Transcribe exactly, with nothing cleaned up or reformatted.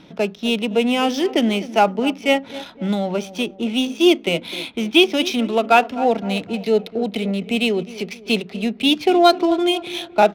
какие-либо неожиданные события, новости и визиты. Здесь очень благотворный идет утренний период секстиль к Юпитеру от Луны,